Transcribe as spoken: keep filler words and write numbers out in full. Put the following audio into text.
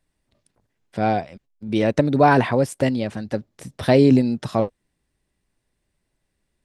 فبيعتمدوا بقى على حواس تانية، فانت بتتخيل ان انت خلاص